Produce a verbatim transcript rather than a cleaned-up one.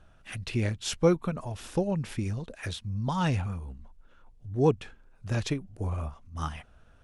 and he had spoken of Thornfield as my home. Would that it were mine!